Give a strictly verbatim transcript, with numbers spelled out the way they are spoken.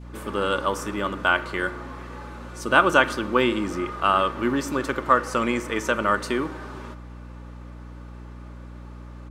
for the L C D on the back here. So that was actually way easy. Uh, we recently took apart Sony's A seven R two.